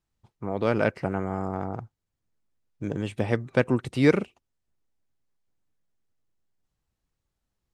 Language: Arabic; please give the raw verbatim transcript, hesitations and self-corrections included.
موضوع الاكل انا ما م- مش بحب اكل كتير.